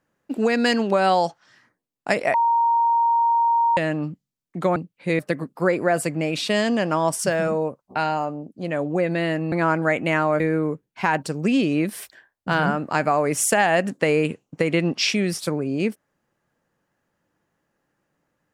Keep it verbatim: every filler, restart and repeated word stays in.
women will, I, I and going to the Great Resignation, and also, um, you know, women going on right now who had to leave. Mm-hmm. Um, I've always said they they didn't choose to leave.